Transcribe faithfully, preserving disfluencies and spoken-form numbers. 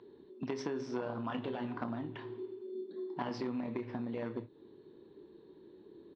This is a multi-line comment, as you may be familiar with